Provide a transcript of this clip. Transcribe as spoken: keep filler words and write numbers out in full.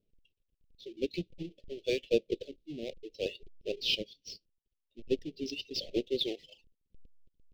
Zum Mittelpunkt der weltweit bekannten Markenzeichen-Landschafts entwickelte sich das Rote Sofa.